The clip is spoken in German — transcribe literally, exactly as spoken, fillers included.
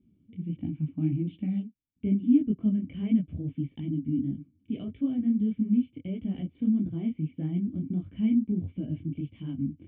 die sich da einfach vorne hinstellen. Denn hier bekommen keine Profis eine Bühne. Die AutorInnen dürfen nicht älter als fünfunddreißig sein und noch kein Buch veröffentlicht haben.